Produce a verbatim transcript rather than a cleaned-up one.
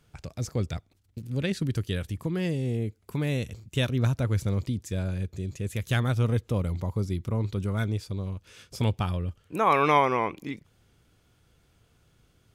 Ascolta, vorrei subito chiederti come, come ti è arrivata questa notizia? Ti, ti, ti ha chiamato il rettore un po' così? Pronto Giovanni, sono, sono Paolo. No, no, no, no.